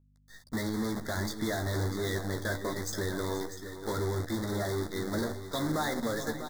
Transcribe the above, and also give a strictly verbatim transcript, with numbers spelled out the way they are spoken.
नई नई ब्रांच भी आने लगी है, मेट्राट्रॉनिक्स ले लो और वो भी नहीं आई हुई, मतलब कंबाइंड वर्जन